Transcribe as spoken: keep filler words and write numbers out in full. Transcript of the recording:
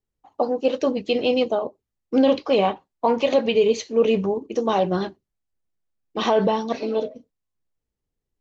Ongkir tuh bikin ini tau. Menurutku ya, ongkir lebih dari sepuluh ribu itu mahal banget. Mahal banget menurutku.